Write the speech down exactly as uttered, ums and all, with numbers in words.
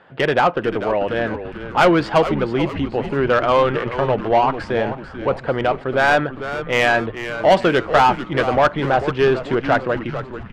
get it out there to the world. And I was helping to lead people through their own internal blocks and what's coming up for them, and also to craft, you know, the marketing messages to attract the right people.